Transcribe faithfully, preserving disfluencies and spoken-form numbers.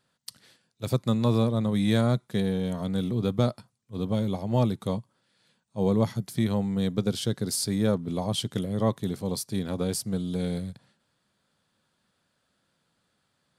لفتنا النظر أنا وياك عن الأدباء الأدباء العمالقة. أول واحد فيهم بدر شاكر السياب العاشق العراقي لفلسطين، هذا اسم